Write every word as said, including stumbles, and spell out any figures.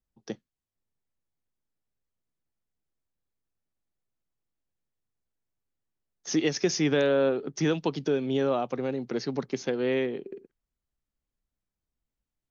Sí. Sí, es que sí da, sí da un poquito de miedo a primera impresión porque se ve.